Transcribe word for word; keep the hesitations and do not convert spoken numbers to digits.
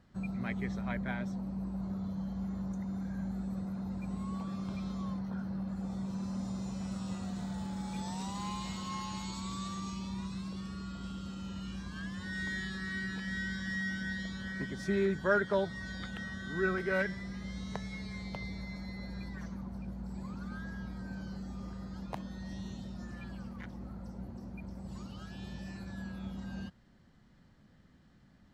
Might kiss a high pass. You can see vertical, really good.